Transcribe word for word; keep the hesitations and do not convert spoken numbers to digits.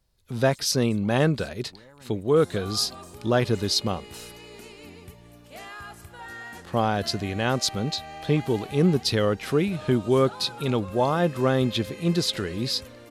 vaccine mandate for workers later this month. Prior to the announcement, people in the Territory who worked in a wide range of industries